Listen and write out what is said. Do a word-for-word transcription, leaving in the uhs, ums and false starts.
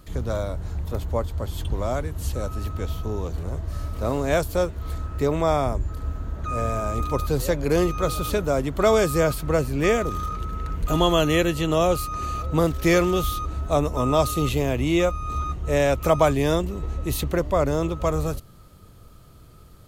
Da transporte particular, etcétera, de pessoas, né? Então essa tem uma é, importância grande para a sociedade. E para o Exército Brasileiro é uma maneira de nós mantermos a, a nossa engenharia é, trabalhando e se preparando para as atividades.